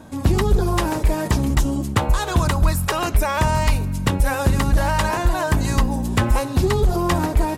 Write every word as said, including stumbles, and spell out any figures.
You know I got you too. I don't wanna waste no time. Tell you that I love you, and you know I got